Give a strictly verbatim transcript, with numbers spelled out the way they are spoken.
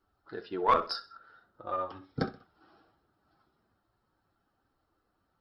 if you want. Um,